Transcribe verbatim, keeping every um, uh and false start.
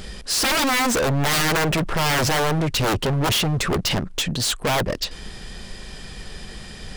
So it is a mad enterprise I undertake in wishing to attempt to describe it.